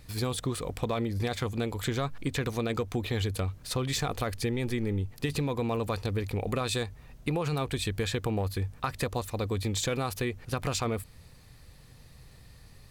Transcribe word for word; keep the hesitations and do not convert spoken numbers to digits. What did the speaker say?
w związku z obchodami Dnia Czerwonego Krzyża i Czerwonego Półksiężyca. Są liczne atrakcje, m.in. dzieci mogą malować na wielkim obrazie i można nauczyć się pierwszej pomocy. Akcja potrwa do godziny czternastej. Zapraszamy.